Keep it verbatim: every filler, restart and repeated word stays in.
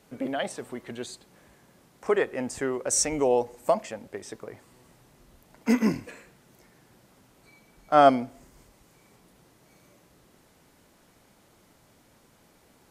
It'd be nice if we could just put it into a single function, basically. um,